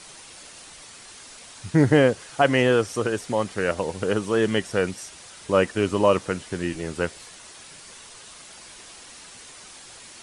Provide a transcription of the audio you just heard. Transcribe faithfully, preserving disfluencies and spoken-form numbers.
I mean, it's it's Montreal. It's, it makes sense. Like, there's a lot of French Canadians there.